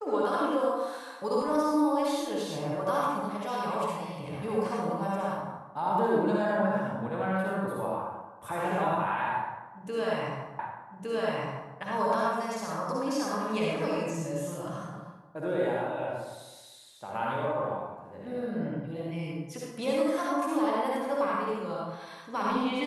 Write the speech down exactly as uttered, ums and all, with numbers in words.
我当时就我都不知道孙红雷是谁，我当时可能还知道姚晨一点，因为我看《武林外传》嘛。啊，对，《武林外传》我看，《武林外传》确实不错，排山倒海。对，对。然后我当时在想，我都没想到你演这么一个角色。啊，对呀，傻大妞儿吧。嗯，有点那，就别人都看不出来，人家他都把那个，都把《秘密之